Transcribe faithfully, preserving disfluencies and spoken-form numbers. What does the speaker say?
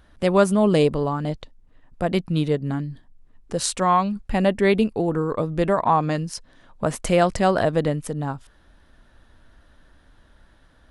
There was no label on it, but it needed none. The strong, penetrating odor of bitter almonds was telltale evidence enough.